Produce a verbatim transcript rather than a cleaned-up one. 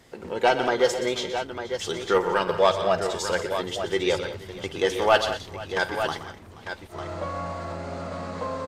I got to my destination. Actually drove around the block once just so I could finish the video. Thank you guys for watching. Happy flying. Happy flying.